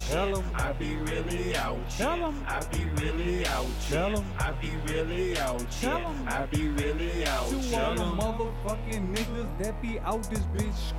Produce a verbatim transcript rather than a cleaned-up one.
Tell them. I be really out here. Tell them. I be really out here. Tell them. I be really out here. Tell them. I be really out here. To all the motherfucking niggas that be out this bitch